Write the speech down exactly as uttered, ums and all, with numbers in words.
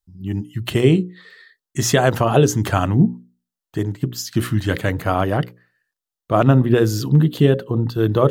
U K ist ja einfach alles ein Kanu. Den gibt es gefühlt ja kein Kajak. Bei anderen wieder ist es umgekehrt und in Deutschland